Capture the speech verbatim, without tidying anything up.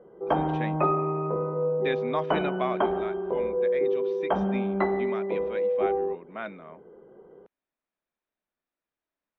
you've changed. There's nothing about you, like from the age of sixteen, you might be a thirty-five year old man now.